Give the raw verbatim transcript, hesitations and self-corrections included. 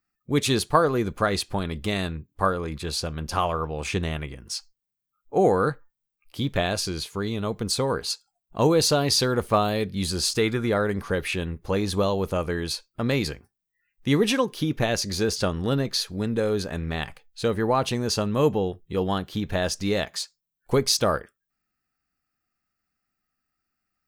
which is partly the price point again, partly just some intolerable shenanigans. Or, KeePass is free and open source. O S I certified, uses state-of-the-art encryption, plays well with others, amazing. The original KeePass exists on Linux, Windows, and Mac, so if you're watching this on mobile, you'll want KeePass D X. Quick start.